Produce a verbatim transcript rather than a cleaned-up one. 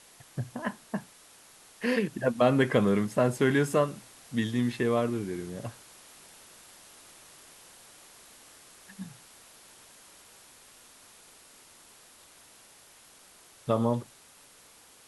Ya ben de kanarım. Sen söylüyorsan bildiğim bir şey vardır derim ya. Tamam.